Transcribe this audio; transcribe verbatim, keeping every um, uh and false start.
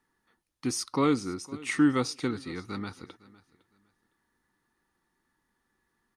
discloses the true versatility of their method.